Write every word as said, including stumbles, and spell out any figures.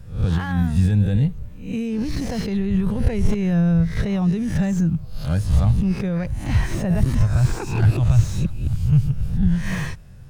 euh, ah, une dizaine d'années. Et oui, tout à fait. Le, le groupe a été euh, créé en deux mille treize. Ouais, c'est ça. Donc, euh, ouais, ça date. Ça passe, le temps passe.